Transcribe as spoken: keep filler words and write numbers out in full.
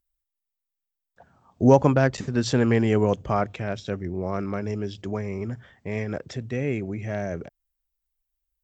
Welcome back to the Cinemania World podcast, everyone. My name is Dwayne, and today we have